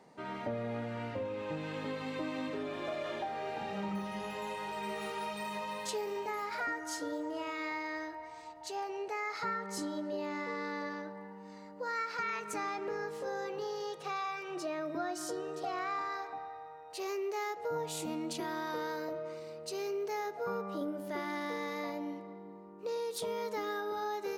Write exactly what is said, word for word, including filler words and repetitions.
真的好奇妙，真的好奇妙，我还在幕府里看见我心跳，真的不寻常，真的不平凡，你知道我的